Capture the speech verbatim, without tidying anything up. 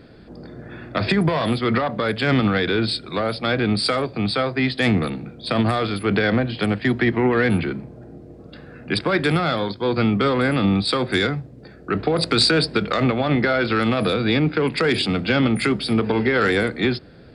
A few bombs were dropped by German raiders last night in South and Southeast England. Some houses were damaged and a few people were injured. Despite denials both in Berlin and Sofia, reports persist that under one guise or another, the infiltration of German troops into Bulgaria is